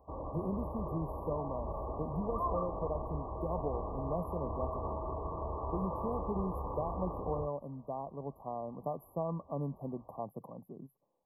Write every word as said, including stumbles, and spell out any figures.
The industry grew so much that U S oil production doubled in less than a decade. But you can't produce that much oil in that little time without some unintended consequences.